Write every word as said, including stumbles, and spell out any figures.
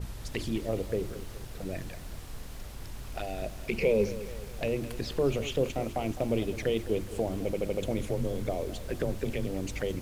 the Heat are the favorite to win. Uh, because I think the Spurs are still trying to find somebody to trade with for him, but, but, but twenty-four million dollars. I don't think anyone's trading